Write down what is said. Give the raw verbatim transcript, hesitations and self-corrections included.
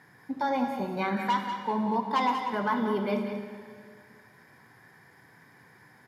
El Centro de Enseñanza convoca las pruebas libres